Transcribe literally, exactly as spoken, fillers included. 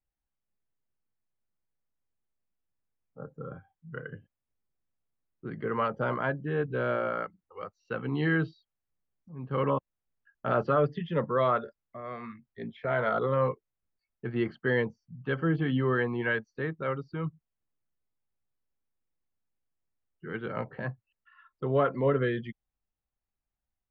That's a very that's a good amount of time. I did uh, about seven years in total. Uh, so I was teaching abroad um, in China. I don't know if the experience differs or you were in the United States, I would assume. Georgia, okay. So what motivated you?